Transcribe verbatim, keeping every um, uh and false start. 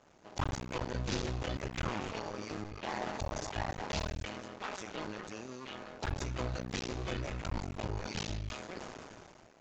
What you gonna do when they come for you? Bad boys, bad boys. What you gonna do? What you gonna do when they come for you?